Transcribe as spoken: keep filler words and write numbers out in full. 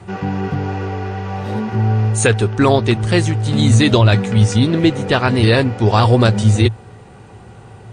Cette plante est très utilisée dans la cuisine méditerranéenne pour aromatiser